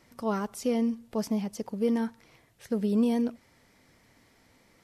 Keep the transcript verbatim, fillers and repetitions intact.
Kroatien, Bosnien-Herzegowina, Slowenien.